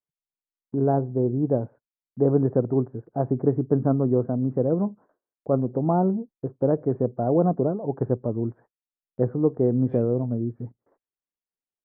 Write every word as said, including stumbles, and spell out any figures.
Las bebidas deben de ser dulces. Así crecí pensando yo, o sea, mi cerebro, cuando toma algo, espera que sepa agua natural o que sepa dulce. Eso es lo que mi cerebro me dice.